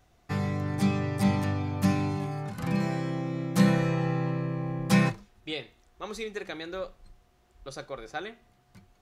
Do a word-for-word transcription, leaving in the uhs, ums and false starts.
Bien, vamos a ir intercambiando los acordes, ¿sale?